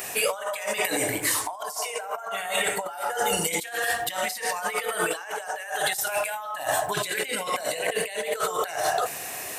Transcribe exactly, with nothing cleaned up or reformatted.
और केमिकली भी। और इसके अलावा जो है ये कोलाइडल इन नेचर, जब इसे पानी के अंदर मिलाया जाता है तो जिस तरह क्या होता है वो जेलेटिन होता है, जेलेटिन केमिकल होता है। तो